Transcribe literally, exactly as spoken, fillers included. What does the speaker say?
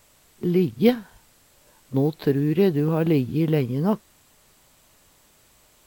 Ligge. Nå tror jeg du har ligget lenge nok.